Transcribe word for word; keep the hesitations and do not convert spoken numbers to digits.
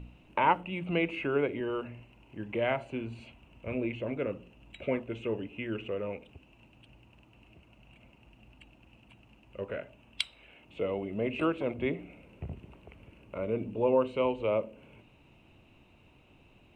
After you've made sure that your your gas is unleashed, I'm going to point this over here so I don't... Okay. So we made sure it's empty. I didn't blow ourselves up.